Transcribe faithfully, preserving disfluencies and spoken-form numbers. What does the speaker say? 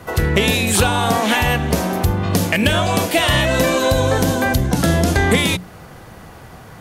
He's all hat and no cattle.